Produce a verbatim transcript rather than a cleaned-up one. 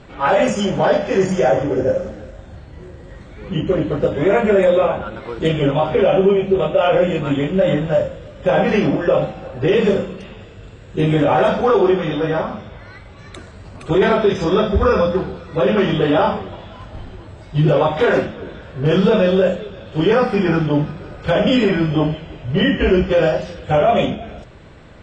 அரிசி வைத்தரிசியாகி விடுகிறது. இப்படிப்பட்ட துயரங்களை எல்லாம் எங்கள் மக்கள் அனுபவித்து வந்தார்கள் என்று என்ன என்ன கவிதை உள்ளம் வேகம். எங்கள் அழக்கூட உரிமை இல்லையா? துயரத்தை சொல்லக்கூட நமக்கு வலிமை இல்லையா? இந்த மக்கள் மெல்ல மெல்ல துயரத்தில் இருந்தும் கண்ணீர் இருந்தும் மீட்டெடுக்கிற கடமை